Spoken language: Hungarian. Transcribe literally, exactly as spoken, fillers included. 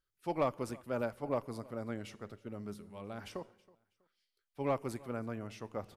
Foglalkozik vele, foglalkoznak vele nagyon sokat a különböző vallások, foglalkozik vele nagyon sokat